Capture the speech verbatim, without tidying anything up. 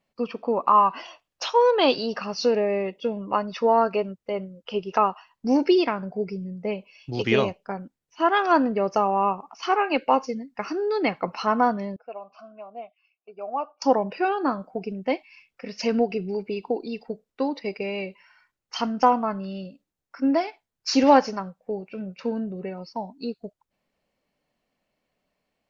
도 좋고, 아, 처음에 이 가수를 좀 많이 좋아하게 된 계기가 무비라는 곡이 있는데, 이게 무비요? 약간 사랑하는 여자와 사랑에 빠지는, 그러니까 한눈에 약간 반하는 그런 장면을 영화처럼 표현한 곡인데, 그래서 제목이 무비고, 이 곡도 되게 잔잔하니, 근데 지루하진 않고 좀 좋은 노래여서 이 곡,